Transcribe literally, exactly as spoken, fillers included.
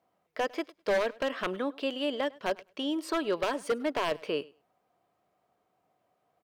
कथित तौर पर हमलों के लिए लगभग तीन सौ युवा जिम्मेदार थे।